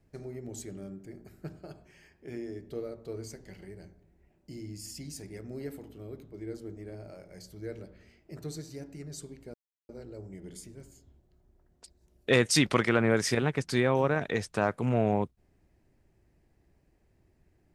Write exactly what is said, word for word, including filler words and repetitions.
Es muy emocionante eh, toda, toda esa carrera. Y sí, sería muy afortunado que pudieras venir a, a estudiarla. Entonces ya tienes ubicada la universidad. Eh, sí, porque la universidad en la que estoy ahora está como